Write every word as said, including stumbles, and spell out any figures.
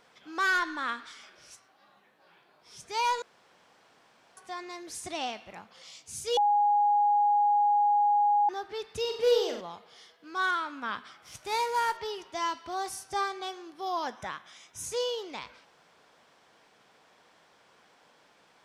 Mama, htjela ostanem srebro. Sigurno bi ti bilo. Mama, htjela bih da postanem voda. Sine,